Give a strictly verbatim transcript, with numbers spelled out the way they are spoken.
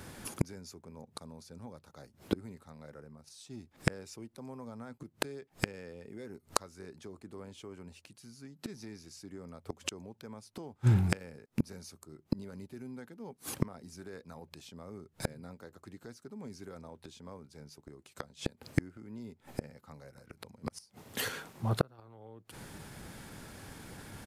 喘息の可能性の方が高いというふうに考えられますし、えー、そういったものがなくて、えー、いわゆる風邪上気道炎症状に引き続いてゼーゼーするような特徴を持ってますと、うん、えー、喘息には似てるんだけど、まあ、いずれ治ってしまう、えー、何回か繰り返すけどもいずれは治ってしまう喘息様気管支炎というふうに、えー、考えられると思います。まあ、ただあの